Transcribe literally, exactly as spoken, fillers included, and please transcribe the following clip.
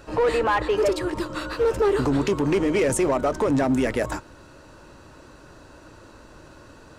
गोली मार दी गई। छोड़ दो, मत मारो। गुमुटी पुंडी में भी ऐसी वारदात को अंजाम दिया गया था।